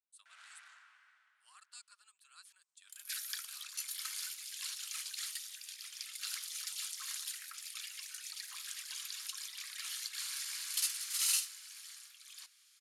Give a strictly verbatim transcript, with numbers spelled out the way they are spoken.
సమర్పిస్తూ వార్తా కథనం రాసిన జర్నలిస్టుల